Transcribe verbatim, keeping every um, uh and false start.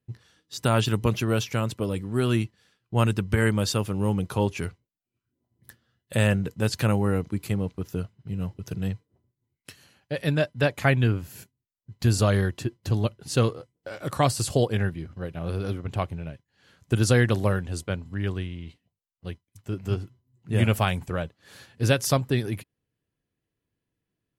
stage at a bunch of restaurants, but like really wanted to bury myself in Roman culture. And that's kind of where we came up with the, you know, with the name. And that, that kind of desire to, to learn. So across this whole interview right now, as we've been talking tonight, the desire to learn has been really like the, the yeah. unifying thread. Is that something like,